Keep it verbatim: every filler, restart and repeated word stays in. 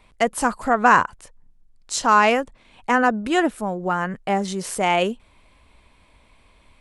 It's a cravat. Child, and a beautiful one, as you say.